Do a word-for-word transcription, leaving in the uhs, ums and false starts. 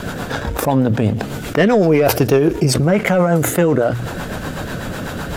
from the bin. Then all we have to do is make our own filter